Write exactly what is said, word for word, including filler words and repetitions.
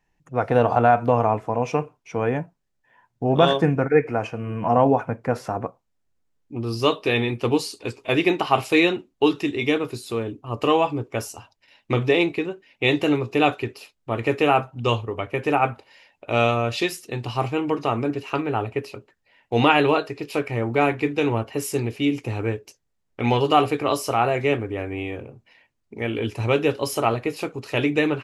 بعد كده اروح العب ظهر على الفراشه شويه، اه وبختم بالرجل عشان اروح متكسح بقى. بالظبط، يعني انت بص، اديك انت حرفيا قلت الاجابه في السؤال، هتروح متكسح. مبدئيا كده يعني انت لما بتلعب كتف وبعد كده تلعب ظهر وبعد كده تلعب آه شيست، انت حرفيا برضه عمال بتحمل على كتفك، ومع الوقت كتفك هيوجعك جدا وهتحس ان فيه التهابات. الموضوع ده على فكره اثر عليا جامد يعني، الالتهابات دي هتاثر على كتفك وتخليك دايما